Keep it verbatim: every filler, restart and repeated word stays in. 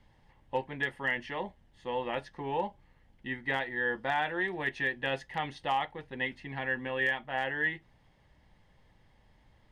Open differential, so that's cool. You've got your battery, which it does come stock with an eighteen hundred milliamp battery.